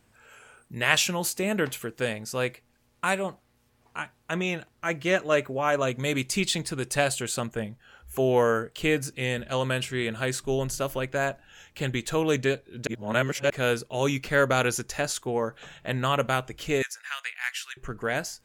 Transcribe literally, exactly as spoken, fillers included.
national standards for things. Like, I don't, I, I mean, I get like why, like maybe teaching to the test or something for kids in elementary and high school and stuff like that can be totally di- di- because all you care about is a test score and not about the kids and how they actually progress.